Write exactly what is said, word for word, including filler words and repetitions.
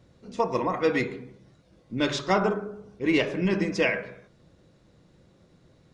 تفضل مرحبا بك. ماكش قادر ريح في النادي نتاعك.